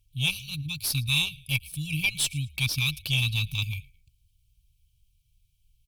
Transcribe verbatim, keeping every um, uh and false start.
यह लगभग सदा एक फोरहैंड स्ट्रोक के साथ किया जाता है।